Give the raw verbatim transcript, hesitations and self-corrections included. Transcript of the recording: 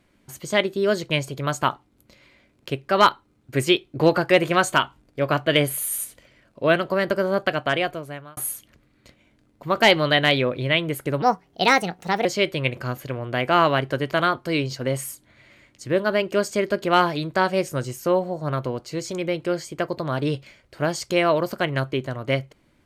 スペシャリティを受験してきました。結果は無事合格できました。よかったです。親のコメントくださった方ありがとうございます。細かい問題内容言えないんですけども、エラー時のトラブルシューティングに関する問題が割と出たなという印象です。自分が勉強しているときは、インターフェースの実装方法などを中心に勉強していたこともあり、トラッシュ系はおろそかになっていたので、